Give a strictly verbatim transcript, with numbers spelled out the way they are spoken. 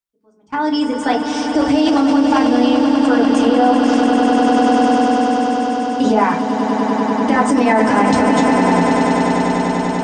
People's mentalities, it's like they'll pay you one point five million dollars for a potato. Yeah, that's America in twenty twenty.